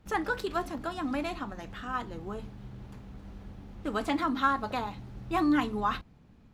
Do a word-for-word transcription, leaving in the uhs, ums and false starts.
ฉันก็คิดว่าฉันก็ยังไม่ได้ทำอะไรพลาดเลยเว้ยหรือว่าฉันทำพลาดวะแกยังไงวะ